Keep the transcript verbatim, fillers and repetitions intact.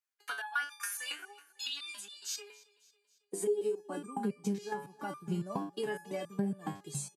Подавай к сыру или дичи, заявила подруга, держа в руках вино и разглядывая надпись.